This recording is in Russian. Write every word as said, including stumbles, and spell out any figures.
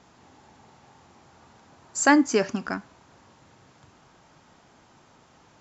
сантехника